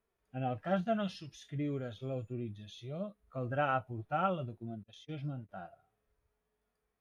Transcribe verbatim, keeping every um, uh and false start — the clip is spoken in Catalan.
En el cas de no subscriure's l'autorització, caldrà aportar la documentació esmentada.